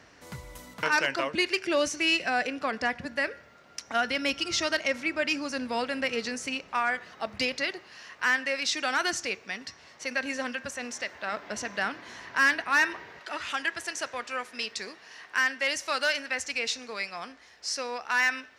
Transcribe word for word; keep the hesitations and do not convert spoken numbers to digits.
I'm completely out. closely uh, in contact with them. Uh, they're making sure that everybody who's involved in the agency are updated, and they've issued another statement saying that he's one hundred percent stepped, out, uh, stepped down. And I'm a one hundred percent supporter of Me Too, and there is further investigation going on. So I am